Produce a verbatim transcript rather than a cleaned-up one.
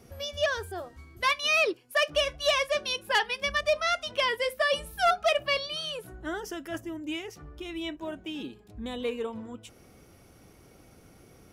¡Envidioso! ¡Daniel! ¡Saqué diez en mi examen de matemáticas! ¡Estoy súper feliz! ¿Ah, sacaste un diez? ¡Qué bien por ti! Me alegro mucho.